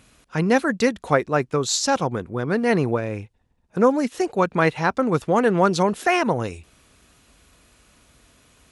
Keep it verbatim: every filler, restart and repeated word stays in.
I never did quite like those settlement women anyway. And only think what might happen with one in one's own family.